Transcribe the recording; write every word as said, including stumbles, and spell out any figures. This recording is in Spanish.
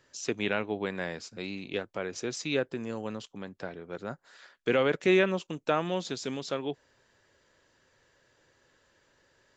Se mira algo buena esa y, y al parecer sí ha tenido buenos comentarios, ¿verdad? Pero a ver qué día nos juntamos y hacemos algo